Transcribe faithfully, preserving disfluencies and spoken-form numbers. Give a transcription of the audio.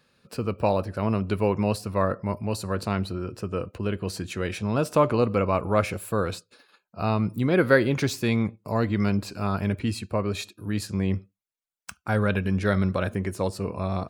to the politics. I want to devote most of our most of our time to the to the political situation. And let's talk a little bit about Russia first. Um, you made a very interesting argument uh, in a piece you published recently. I read it in German, but I think it's also uh,